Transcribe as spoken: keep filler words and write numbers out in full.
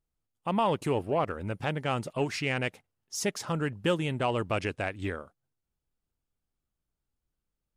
a molecule of water in the Pentagon's oceanic six hundred billion dollars budget that year.